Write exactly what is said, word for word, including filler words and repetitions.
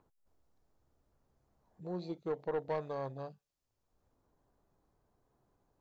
музыка про банана